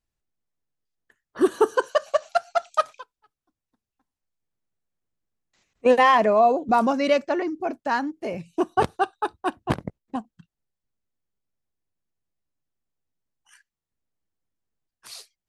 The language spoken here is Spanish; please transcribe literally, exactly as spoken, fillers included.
Claro, vamos directo a lo importante.